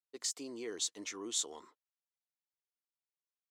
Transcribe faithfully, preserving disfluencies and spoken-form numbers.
sixteen years in Jerusalem.